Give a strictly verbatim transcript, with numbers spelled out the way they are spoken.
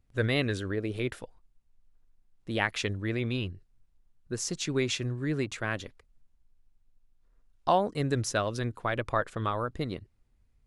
The man is really hateful. The action really mean. The situation really tragic. All in themselves and quite apart from our opinion.